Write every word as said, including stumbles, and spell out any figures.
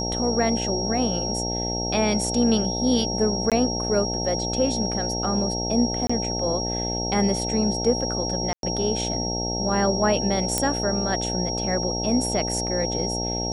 torrential rains and steaming heat, the rank growth of vegetation becomes almost impenetrable and the streams difficult of navigation. While white men suffer much from the terrible insect scourges